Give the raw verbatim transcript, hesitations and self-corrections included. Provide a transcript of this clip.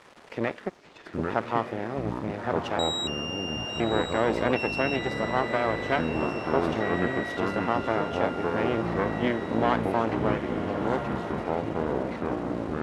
Connect with me. Have half an hour with me and have a chat. See where it goes. And if it's only just a half hour chat, it doesn't cost you anything. It's just a half hour chat with me. You might find a way that you can work it.